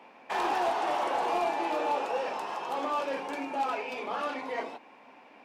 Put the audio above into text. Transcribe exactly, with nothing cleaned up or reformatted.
हमारे जिंदा ईमान के